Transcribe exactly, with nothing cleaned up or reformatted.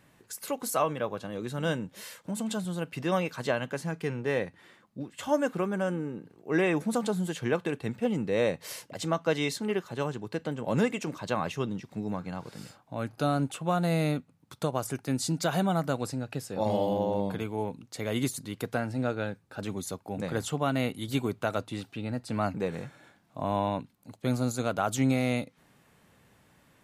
스트로크 싸움이라고 하잖아요. 여기서는 홍성찬 선수는 비등하게 가지 않을까 생각했는데 우, 처음에 그러면은 원래 홍성찬 선수의 전략대로 된 편인데 마지막까지 승리를 가져가지 못했던 점 어느 게 좀 가장 아쉬웠는지 궁금하긴 하거든요. 어, 일단 초반에부터 봤을 땐 진짜 할만하다고 생각했어요. 어. 그리고 제가 이길 수도 있겠다는 생각을 가지고 있었고 네. 그래서 초반에 이기고 있다가 뒤집히긴 했지만 네네. 어, 국병 선수가 나중에